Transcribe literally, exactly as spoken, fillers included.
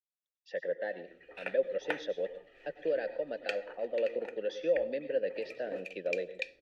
Secretari, amb veu però sense vot, actuarà com a tal el de la corporació o membre d'aquesta en qui delegue.